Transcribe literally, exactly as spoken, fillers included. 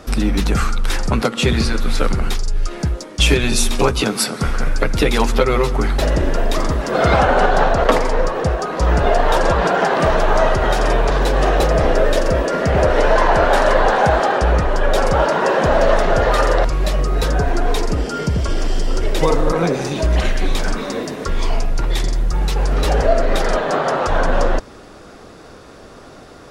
Лебедев. Он так через эту самую, через полотенце подтягивал второй рукой. Паразит.